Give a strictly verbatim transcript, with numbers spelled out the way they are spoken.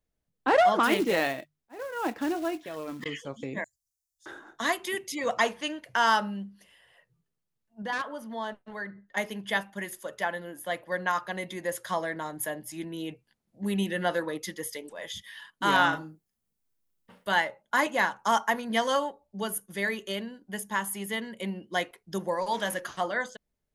I don't I'll mind it. it. I don't know. I kind of like yellow and blue, Sophie. I do too. I think um, that was one where I think Jeff put his foot down and was like, we're not going to do this color nonsense. You need, we need another way to distinguish. Yeah. Um, but I, yeah, uh, I mean, yellow was very in this past season in like the world as a color. So